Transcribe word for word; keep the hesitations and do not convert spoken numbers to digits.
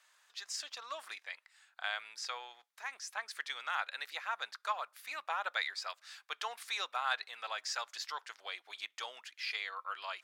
which is such a lovely thing. Um, so thanks, thanks for doing that. And if you haven't, God, feel bad about yourself, but don't feel bad in the like self-destructive way where you don't share or like